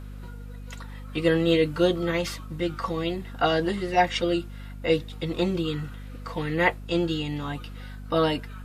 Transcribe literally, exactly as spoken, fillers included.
You're gonna need a good, nice, big coin. Uh, this is actually a, an Indian coin, not Indian like, but like